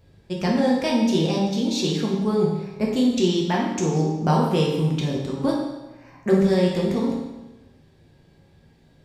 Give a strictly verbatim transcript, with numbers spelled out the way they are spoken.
Cảm ơn các anh chị em chiến sĩ không quân đã kiên trì bám trụ bảo vệ vùng trời Tổ quốc. Đồng thời Tổng thống